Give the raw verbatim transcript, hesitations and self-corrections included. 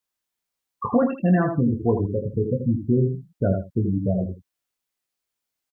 Quick announcement before this episode. Something good stuff for you guys.